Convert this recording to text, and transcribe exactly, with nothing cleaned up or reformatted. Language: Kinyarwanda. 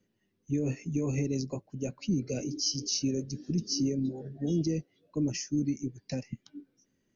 Yoherezwa kujya kwiga icyiciro gikurikiye mu rwunge rw'amashuri i Butare.